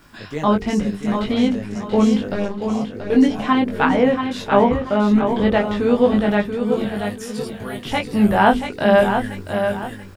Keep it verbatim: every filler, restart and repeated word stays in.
Authentizität und, äh, und Bündigkeit, weil auch ähm, Redakteure und Redakteure checken das, äh, äh,